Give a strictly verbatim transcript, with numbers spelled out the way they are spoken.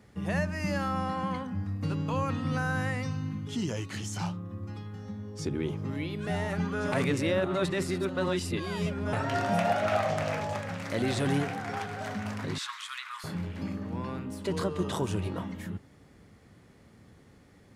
Heavy on the borderline. Qui a écrit ça? C'est lui. Avec jedność decyzji. Elle est jolie. Elle chante joliment. Peut-être un peu trop joliment.